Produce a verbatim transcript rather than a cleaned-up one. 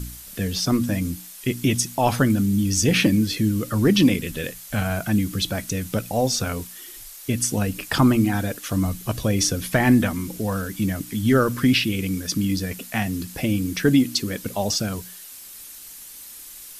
there's something, it, it's offering the musicians who originated it uh, a new perspective, but also it's like coming at it from a, a place of fandom, or, you know, you're appreciating this music and paying tribute to it, but also